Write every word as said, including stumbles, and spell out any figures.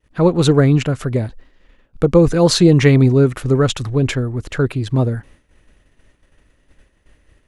How it was arranged, I forget, but both Elsie and Jamie lived for the rest of the winter with Turkey's mother.